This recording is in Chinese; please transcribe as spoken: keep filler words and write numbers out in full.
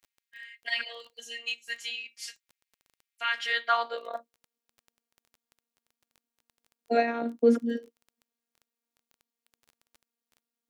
难道不是你自己发觉到的吗？对啊，不是。